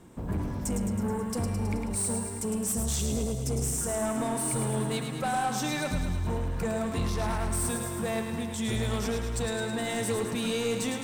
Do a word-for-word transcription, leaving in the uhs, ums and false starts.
Tes mots d'amour sont des injures, tes serments sont des parjures. Mon cœur déjà se fait plus dur, je te mets au pied du